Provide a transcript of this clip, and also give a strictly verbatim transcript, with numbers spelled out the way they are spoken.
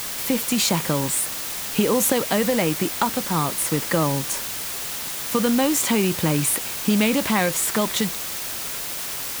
fifty shekels. He also overlaid the upper parts with gold. For the most holy place, he made a pair of sculptured